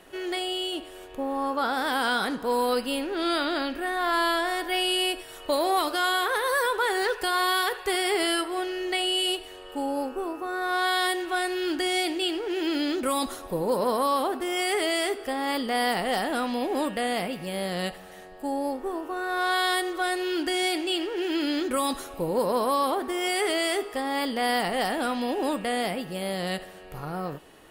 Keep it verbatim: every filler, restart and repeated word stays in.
போவான் போகின்றாரை போகாமல் காத்து உன்னை கூவான் வந்து நின்றோம் கோது கலமுடைய கூவான் வந்து நின்றோம் கோது கலமுடைய பாவ